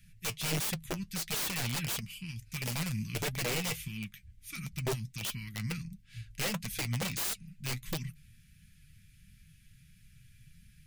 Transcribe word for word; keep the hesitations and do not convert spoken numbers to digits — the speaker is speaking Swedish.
är kring psykotiska tjejer som hatar män och hugger ihjäl folk för att de hatar svaga män. Det är inte feminism, det är kork.